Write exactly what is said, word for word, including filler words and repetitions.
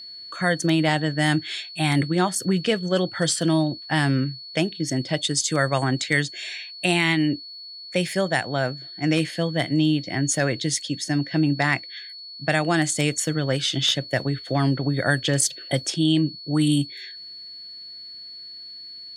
cards made out of them. And we also, we give little personal um, thank yous and touches to our volunteers, and they feel that love and they feel that need. And so it just keeps them coming back. But I want to say it's the relationship that we formed. We are just a team. We